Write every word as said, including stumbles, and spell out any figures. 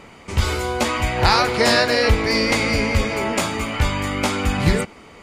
How can it be?